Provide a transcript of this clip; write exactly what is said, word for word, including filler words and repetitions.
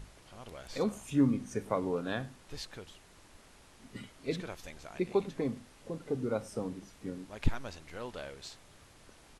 Hardware. É um filme que você falou, né? This could. This could have things that I need. Tem quanto tempo? Quanto que é a duração desse filme? Like hammers and drill dows.